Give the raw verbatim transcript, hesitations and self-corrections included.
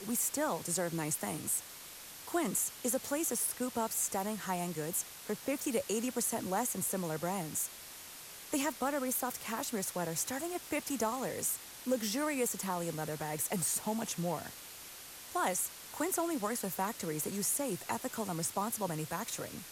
we still deserve nice things. Quince is a place to scoop up stunning high-end goods for fifty to eighty percent less than similar brands. They have buttery soft cashmere sweaters starting at fifty dollars, luxurious Italian leather bags, and so much more. Plus, Quince only works with factories that use safe, ethical, and responsible manufacturing.